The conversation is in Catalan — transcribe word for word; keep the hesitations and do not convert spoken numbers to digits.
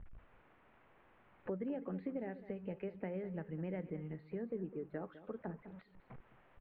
Podria considerar-se que aquesta és la primera generació de videojocs portàtils.